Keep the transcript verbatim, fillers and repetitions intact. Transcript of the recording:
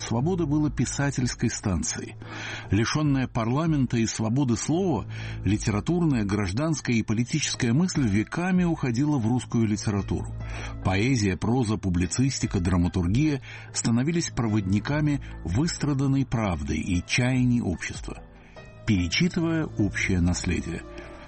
«Свобода» было писательской станцией. Лишенная парламента и свободы слова, литературная, гражданская и политическая мысль веками уходила в русскую литературу. Поэзия, проза, публицистика, драматургия становились проводниками выстраданной правды и чаяний общества, перечитывая общее наследие.